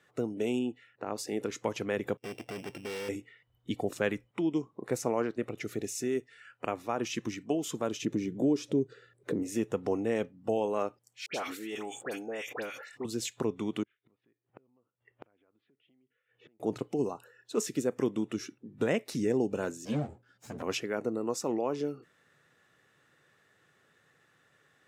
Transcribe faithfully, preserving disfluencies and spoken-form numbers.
também, tá? Você entra esporte américa ponto com ponto b r e confere tudo o que essa loja tem para te oferecer, para vários tipos de bolso, vários tipos de gosto, camiseta, boné, bola, chaveiro, caneca, todos esses produtos que você ama, trajado do seu time, você encontra por lá. Se você quiser produtos Black Yellow Brasil, dá uma chegada na nossa loja